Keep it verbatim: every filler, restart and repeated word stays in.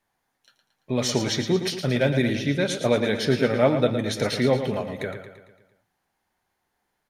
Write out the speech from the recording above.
Les sol·licituds aniran dirigides a la Direcció General d'Administració Autonòmica.